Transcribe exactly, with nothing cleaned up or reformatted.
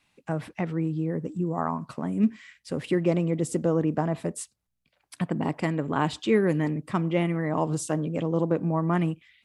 of every year that you are on claim. So if you're getting your disability benefits at the back end of last year, and then come January, all of a sudden you get a little bit more money,